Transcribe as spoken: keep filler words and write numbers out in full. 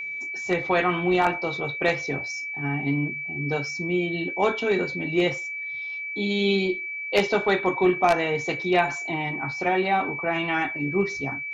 se fueron muy altos los precios uh, en, en dos mil ocho y dos mil diez. Y esto fue por culpa de sequías en Australia, Ucrania y Rusia.